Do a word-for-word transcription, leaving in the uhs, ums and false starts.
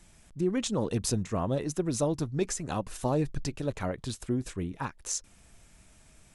The original Ibsen drama is the result of mixing up five particular characters through three acts.